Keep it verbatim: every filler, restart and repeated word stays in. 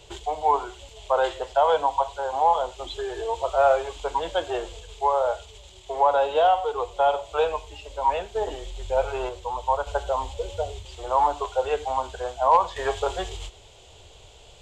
fútbol, para el que sabe, no pasa de moda, entonces ojalá Dios permita que pueda jugar allá, pero estar pleno físicamente y darle lo mejor a esta camiseta. Si no, me tocaría como entrenador, si Dios permite.